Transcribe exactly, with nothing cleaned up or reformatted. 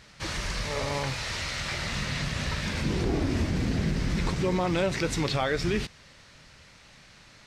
Ich guck noch mal, ne? Das letzte Mal Tageslicht.